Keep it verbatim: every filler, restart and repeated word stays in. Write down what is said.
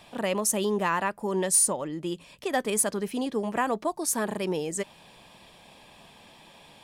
Remo sei in gara con Soldi, che da te è stato definito un brano poco sanremese.